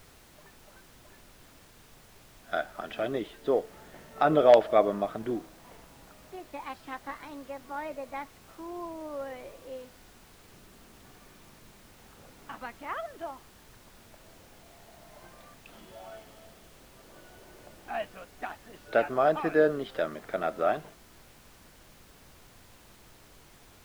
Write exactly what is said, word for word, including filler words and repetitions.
Äh, anscheinend nicht. So, andere Aufgabe machen, du. Bitte erschaffe ein Gebäude, das cool ist. Aber gern doch. Also das ist... Das meinte der nicht damit, kann das sein?